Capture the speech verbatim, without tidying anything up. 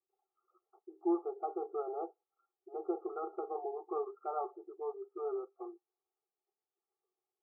Ikus dezakezuenez, nekez ulertzeko moduko euskara aurkituko duzue berton.